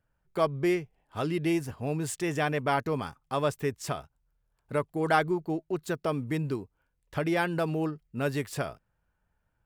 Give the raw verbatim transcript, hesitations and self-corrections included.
Kabbe holidays homestay जाने बाटोमा अवस्थित छ र कोडागूको उच्चतम बिन्दु थडियान्डमोल नजिक छ।